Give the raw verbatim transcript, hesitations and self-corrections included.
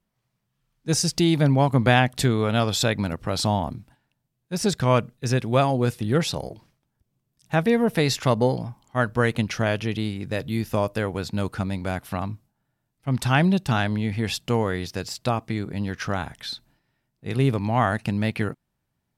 This is Steve, and welcome back to another segment of Press On. This is called, Is It Well With Your Soul? Have you ever faced trouble, heartbreak, and tragedy that you thought there was no coming back from? From time to time, you hear stories that stop you in your tracks. They leave a mark and make your